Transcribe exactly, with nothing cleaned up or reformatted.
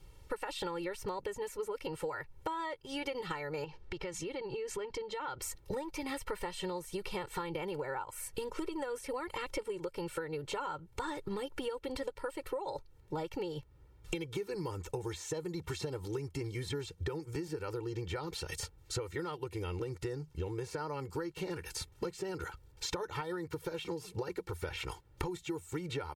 Professional your small business was looking for. But you didn't hire me because you didn't use LinkedIn Jobs. LinkedIn has professionals you can't find anywhere else, including those who aren't actively looking for a new job, but might be open to the perfect role, like me. In a given month, over seventy percent of LinkedIn users don't visit other leading job sites. So if you're not looking on LinkedIn, you'll miss out on great candidates like Sandra. Start hiring professionals like a professional. Post your free job